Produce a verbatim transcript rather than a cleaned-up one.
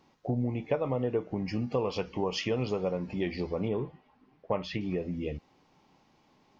Comunicar de manera conjunta les actuacions de garantia juvenil, quan sigui adient.